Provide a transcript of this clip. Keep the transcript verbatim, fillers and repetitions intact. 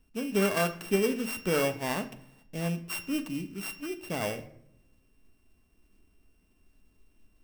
Then there are Killy the sparrowhawk and Spooky the screech owl.